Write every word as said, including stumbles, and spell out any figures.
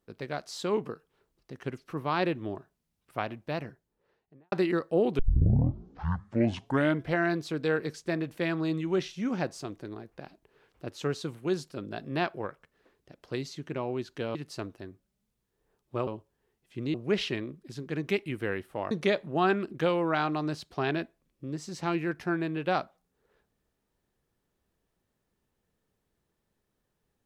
that they got sober, that they could have provided more, provided better. And now that you're older, people's grandparents or their extended family, and you wish you had something like that. That source of wisdom, that network, that place you could always go. You needed something. Well, if you need wishing, isn't going to get you very far. You get one go around on this planet, and this is how you're turning it up.